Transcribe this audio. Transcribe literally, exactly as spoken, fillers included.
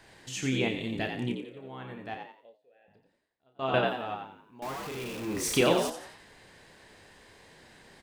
industry and in that new one, and that also had a lot of uh, marketing skills.